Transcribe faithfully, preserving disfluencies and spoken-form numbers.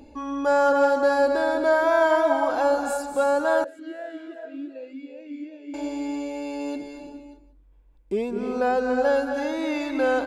ثم رددناه أسفل سافلين إلا الذين